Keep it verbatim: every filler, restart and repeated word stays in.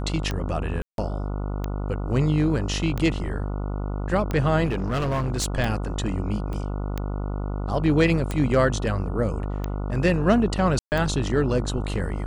teach her about it at all. But when you and she get here, drop behind and run along this path until you meet me. I'll be waiting a few yards down the road, and then run to town as fast as your legs will carry you.